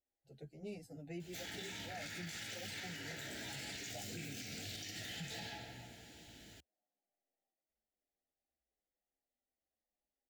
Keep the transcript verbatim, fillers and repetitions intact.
た時に、そのベイビーが来るには現実から仕込んでねえとか、